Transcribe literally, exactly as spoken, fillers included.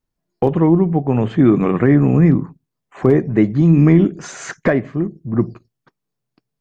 Otro grupo conocido en el Reino Unido fue The Jim Mill Skiffle Group.